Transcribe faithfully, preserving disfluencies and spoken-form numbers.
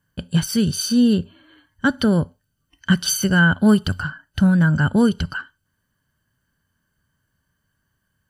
安いし、あと、空き巣が多いとか、盗難が多いとか。